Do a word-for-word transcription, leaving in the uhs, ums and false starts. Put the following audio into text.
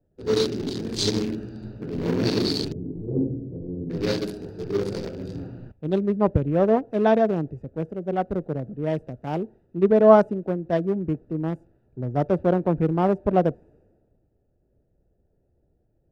En el mismo periodo, el área de antisecuestros de la Procuraduría Estatal liberó a cincuenta y una víctimas. Los datos fueron confirmados por la